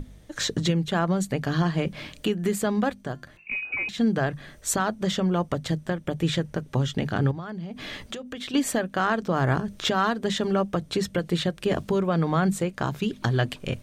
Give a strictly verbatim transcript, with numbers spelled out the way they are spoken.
Gym Chalmers ने कहा है कि दिसंबर तक दर सात दशमलव पचहत्तर प्रतिशत तक पहुंचने का अनुमान है, जो पिछली सरकार द्वारा चार दशमलव पच्चीस प्रतिशत के पूर्वानुमान से काफी अलग है।